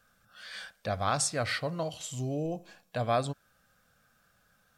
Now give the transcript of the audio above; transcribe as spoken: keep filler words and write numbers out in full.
Da war es ja schon noch so, da war so